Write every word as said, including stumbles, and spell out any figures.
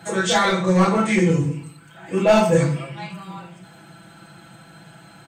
For the child of God, what do you do? You love them.